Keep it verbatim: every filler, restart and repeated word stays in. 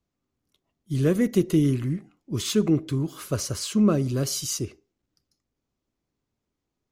Il avait été élu au second tour face à Soumaïla Cissé.